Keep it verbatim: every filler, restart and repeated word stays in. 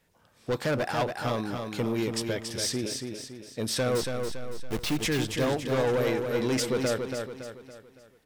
what kind of outcome, outcome can we expect, can we expect to, see? to see? And so, and so the teachers, the teachers don't go away, at least with our